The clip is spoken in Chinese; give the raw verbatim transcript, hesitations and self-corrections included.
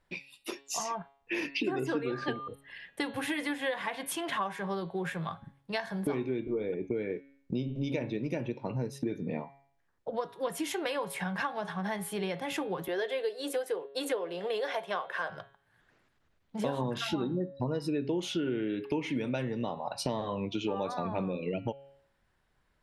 哦，这个是的，是的，九零很，是的。对，不是就是还是清朝时候的故事吗？应该很早。对对对对，你你感觉你感觉唐探系列怎么样？我我其实没有全看过唐探系列，但是我觉得这个一九九一九零零还挺好看的。你觉得好嗯，是的，看吗？因为唐探系列都是都是原班人马嘛，像就是王宝强他们，哦，然后